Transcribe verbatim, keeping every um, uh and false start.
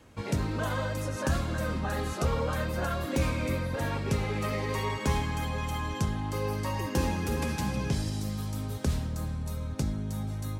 Immer zusammen bei so ein Traumlied vergehen.